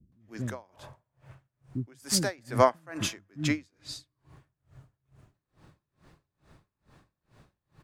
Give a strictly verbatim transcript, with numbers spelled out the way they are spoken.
with God? Was the state of our friendship with Jesus?